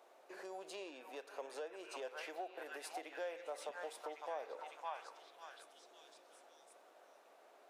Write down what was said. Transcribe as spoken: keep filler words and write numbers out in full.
Их иудеи в Ветхом Завете, от чего предостерегает нас апостол Павел?